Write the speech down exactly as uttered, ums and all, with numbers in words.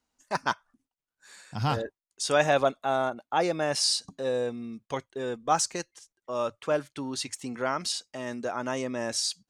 uh-huh. uh, so I have an, an I M S um, port, uh, basket, uh, twelve to sixteen grams, and an I M S